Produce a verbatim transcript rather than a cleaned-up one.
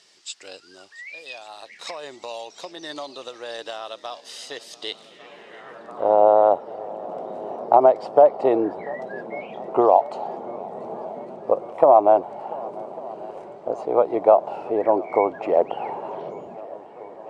Straighten that. Yeah, coin ball coming in under the radar, about fifty. Uh, I'm expecting grot, but come on then. Let's see what you got for your Uncle Jed.